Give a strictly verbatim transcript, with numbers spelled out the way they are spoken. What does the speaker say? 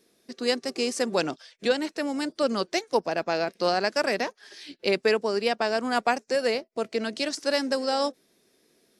estudiantes que dicen, bueno, yo en este momento no tengo para pagar toda la carrera, eh, pero podría pagar una parte de, porque no quiero estar endeudado